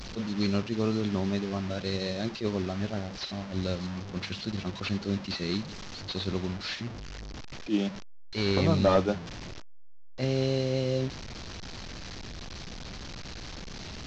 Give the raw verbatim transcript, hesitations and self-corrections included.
di cui non ricordo il nome, devo andare anche io con la mia ragazza al um, concerto di Franco centoventisei, non so se lo conosci. Sì. E, quando andate? E...